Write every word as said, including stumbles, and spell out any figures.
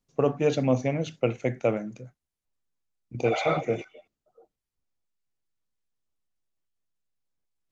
propias emociones perfectamente. Interesante.